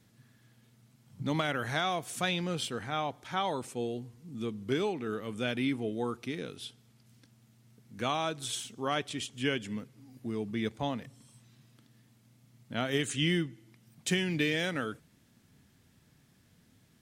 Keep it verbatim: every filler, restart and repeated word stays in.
No matter how famous or how powerful the builder of that evil work is, God's righteous judgment will be upon it. Now, if you tuned in or